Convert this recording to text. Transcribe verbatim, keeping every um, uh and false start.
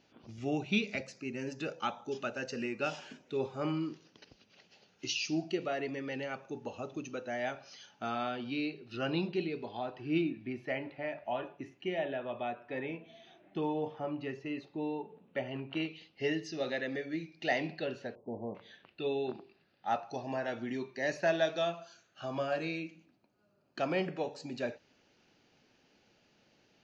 वो ही एक्सपीरियंस्ड आपको पता चलेगा। तो हम इस शू के बारे में मैंने आपको बहुत कुछ बताया। आ, ये रनिंग के लिए बहुत ही डिसेंट है। और इसके अलावा बात करें तो हम जैसे इसको पहन के हिल्स वगैरह में भी क्लाइंब कर सकते हैं। तो आपको हमारा वीडियो कैसा लगा हमारे कमेंट बॉक्स में जाके